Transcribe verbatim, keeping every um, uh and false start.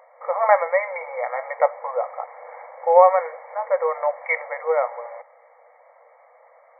คือข้างในมันไม่มีอ่ะมันเป็นตะเปลือกอ่ะเพราะว่ามันน่าจะโดนนกกินไปด้วยอ่ะมึง